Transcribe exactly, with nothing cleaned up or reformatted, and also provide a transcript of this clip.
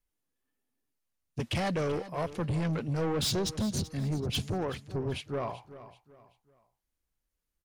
The Caddo offered him no assistance, and he was forced to withdraw.